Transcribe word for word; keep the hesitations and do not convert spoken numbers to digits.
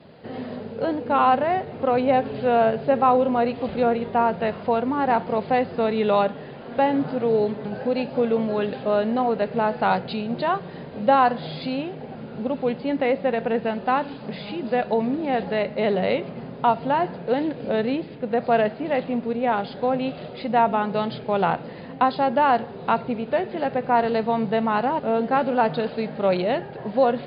în care proiect se va urmări cu prioritate formarea profesorilor pentru curiculumul nou de clasa a cincea, dar și grupul țintă este reprezentat și de o mie de elevi aflați în risc de părăsire timpurie a școlii și de abandon școlar. Așadar, activitățile pe care le vom demara în cadrul acestui proiect vor